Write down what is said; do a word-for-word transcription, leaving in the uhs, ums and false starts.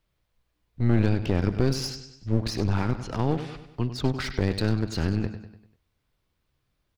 Müller-Gerbes wuchs im Harz auf und zog später mit seinen